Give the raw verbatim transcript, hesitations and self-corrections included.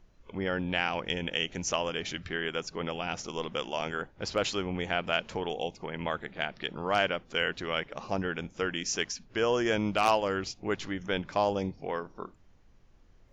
we are now in a consolidation period that's going to last a little bit longer, especially when we have that total altcoin market cap getting right up there to like one hundred thirty-six billion dollars, which we've been calling for for